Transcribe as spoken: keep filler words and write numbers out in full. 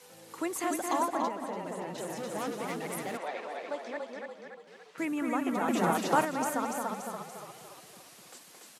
Quince has Quince all the essentials for one for your next getaway. Like your, like your, premium luggage options, buttery soft, soft, soft.